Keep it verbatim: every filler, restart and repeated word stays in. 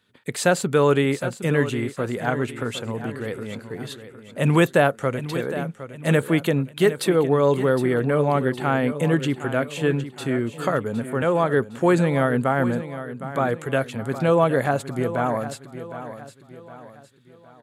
accessibility, accessibility of energy for the average person will be greatly increased. And with that, productivity. And if we can get to a world where we are no longer tying energy production to carbon, if we're no longer poisoning our environment by production, if it's no longer has to be a balance,